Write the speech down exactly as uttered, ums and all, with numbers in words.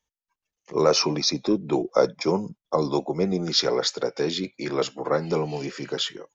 La sol·licitud du, adjunt, el document inicial estratègic i l'esborrany de la modificació.